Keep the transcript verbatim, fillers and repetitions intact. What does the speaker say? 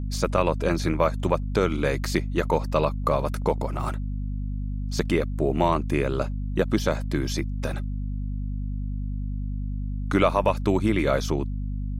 missä talot ensin vaihtuvat tölleiksi ja kohta lakkaavat kokonaan. Se kieppuu maantiellä ja pysähtyy sitten. Kylä havahtuu hiljaisuuteen